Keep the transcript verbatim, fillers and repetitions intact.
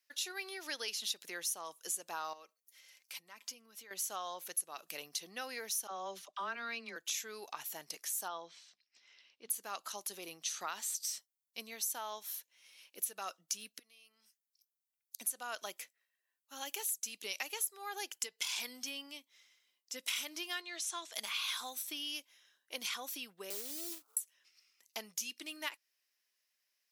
Nurturing your relationship with yourself is about connecting with yourself. It's about getting to know yourself, honoring your true, authentic self. It's about cultivating trust in yourself. It's about deepening. It's about like, well, I guess deepening, I guess more like depending, depending on yourself in a healthy, in healthy ways, and deepening that